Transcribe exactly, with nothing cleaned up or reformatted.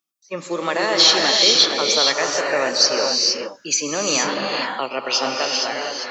S'informarà així mateix als delegats de prevenció i, si no n'hi ha, als representants legals.